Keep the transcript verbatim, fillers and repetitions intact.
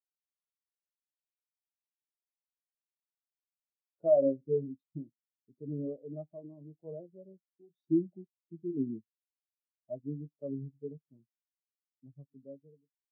Cara, eu, eu, eu também, eu, na, no, no colégio eram tipo cinco pequenininhos. Às vezes eu ficava em recuperação. Na faculdade era.